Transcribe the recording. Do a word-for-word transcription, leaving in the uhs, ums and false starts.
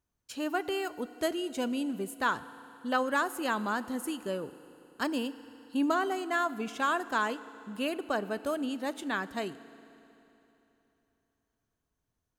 છેવટે ઉત્તરી જમીન વિસ્તાર લૌરાસિયામાં ધસી ગયો અને હિમાલયના વિશાળકાય ગેડ પર્વતોની રચના થઈ.